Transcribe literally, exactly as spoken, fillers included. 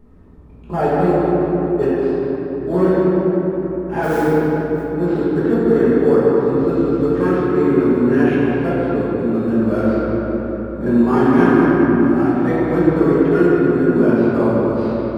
I think it's worth having, this is particularly important since this is the first meeting of the National Textbook in the Midwest in my memory, and I think with the Return to the Midwest of